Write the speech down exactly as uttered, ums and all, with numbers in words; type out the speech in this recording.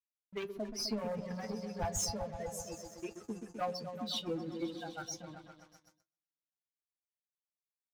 Les fonctions de manipulation basiques décrites dans un fichier de déclaration.